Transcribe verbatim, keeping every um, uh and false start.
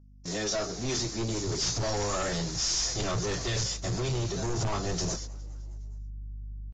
There's other music we need to explore, and you know, and we need to move on into the